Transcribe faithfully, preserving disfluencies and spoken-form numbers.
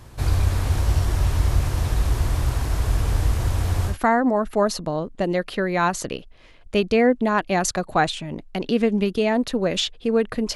Far more forcible than their curiosity. They dared not ask a question, and even began to wish he would continue